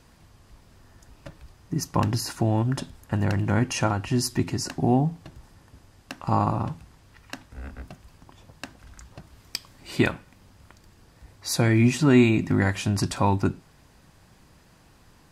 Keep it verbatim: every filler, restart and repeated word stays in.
This bond is formed and there are no charges because all are here. So usually the reactions are told that